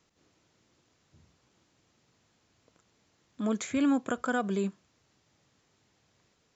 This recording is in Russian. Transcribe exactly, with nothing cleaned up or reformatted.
мультфильмы про корабли